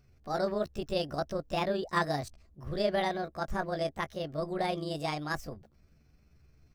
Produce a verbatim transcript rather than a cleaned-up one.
পরবর্তীতে গত তেরোই আগস্ট ঘুরে বেড়ানোর কথা বলে তাকে বগুড়ায় নিয়ে যায় মাসুদ।